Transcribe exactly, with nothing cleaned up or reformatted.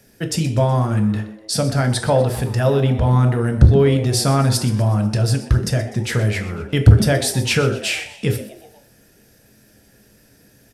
surety bond, sometimes called a fidelity bond or employee dishonesty bond, doesn't protect the treasurer. It protects the church. If